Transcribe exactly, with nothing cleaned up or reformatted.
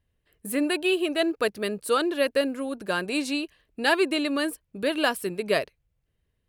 زِنٛدگی ہٕنٛدٮ۪ن پٔتمٮ۪ن ژۄن رٮ۪تن روٗد گاندھی جی نَوِ دِلہِ منٛز بِرلا سٕنٛدِ گرِ۔